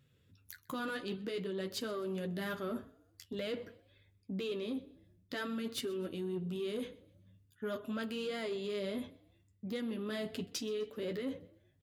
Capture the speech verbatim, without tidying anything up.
Kono ibedo laco nyo dako, leb, dini, tam me cungo i wi biye, rok ma gia iye, jami ma kitye kwede.